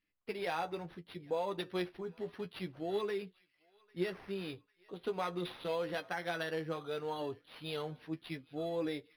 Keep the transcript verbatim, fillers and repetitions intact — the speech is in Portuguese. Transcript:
criado no futebol, depois fui pro futevôlei. E assim, acostumado o sol, já tá a galera jogando um altinha, um futevôlei,